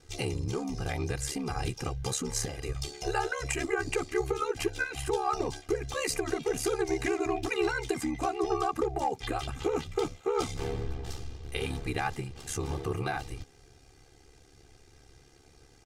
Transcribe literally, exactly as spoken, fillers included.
e non prendersi mai troppo sul serio. La luce viaggia più veloce del suono, per questo le persone mi credono brillante fin quando non apro bocca. E i pirati sono tornati.